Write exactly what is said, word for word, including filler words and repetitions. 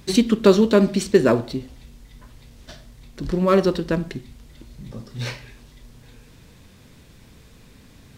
Si tu t'ajuta në pisë pesauti. Të përmualit do të të në pi.